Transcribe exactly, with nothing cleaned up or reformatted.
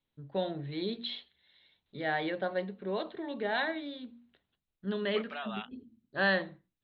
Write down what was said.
um convite. E aí eu tava indo pro outro lugar e no meio Foi do pra lá. caminho. É.